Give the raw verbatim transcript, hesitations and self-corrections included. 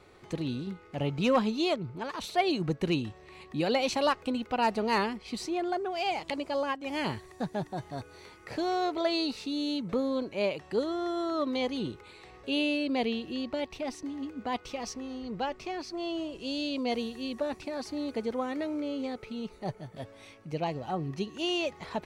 Tri, radio hayeng, ngalasay ubatri. Yole isalak kini parajo nga, susiyan lanu e kani kalat yang nga. Kublai si bun e ku Mary. I Mary i batias ni, batias ni, batias ni. I Mary i batias ni, kajerwanang ni yapi. Kajerwan ko ang jing it.